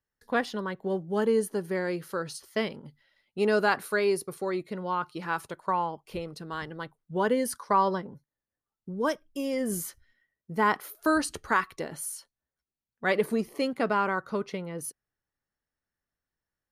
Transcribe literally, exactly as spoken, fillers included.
question. I'm like, well, what is the very first thing? You know, that phrase, before you can walk, you have to crawl, came to mind. I'm like, what is crawling? What is that first practice, right? If we think about our coaching as